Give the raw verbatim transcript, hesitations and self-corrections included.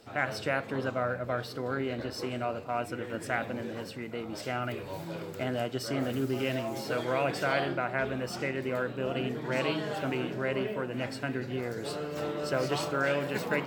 past chapters of our of our story and just seeing all the positive that's happened in the history of Daviess County, and uh, just seeing the new beginnings. So we're all excited about having this state-of-the-art building ready. It's going to be ready for the next hundred years. So just thrilled, just great.